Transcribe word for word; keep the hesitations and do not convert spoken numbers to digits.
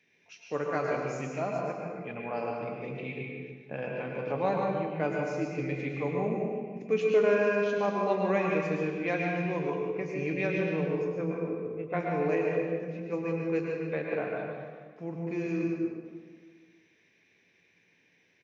Se por acaso eu necessitasse, a minha namorada tem que ir uh, para o trabalho, e o caso em si também fica um. Depois para chamar de long range, ou seja, viagens longas, porque assim, a viagem longa, um carro elétrico fica ali um bocadinho de pé atrás, porque